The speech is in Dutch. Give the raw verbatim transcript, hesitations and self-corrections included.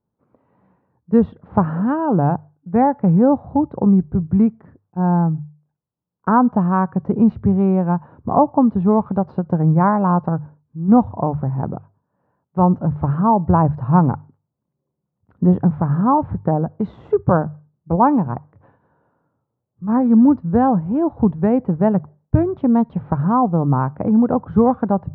Dus verhalen werken heel goed om je publiek uh, aan te haken, te inspireren, maar ook om te zorgen dat ze het er een jaar later nog over hebben. Want een verhaal blijft hangen. Dus een verhaal vertellen is super belangrijk. Maar je moet wel heel goed weten welk punt je met je verhaal wil maken. En je moet ook zorgen dat de